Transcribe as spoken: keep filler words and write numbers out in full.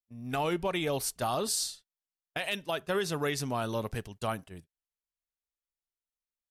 nobody else does. And, and like, there is a reason why a lot of people don't do this.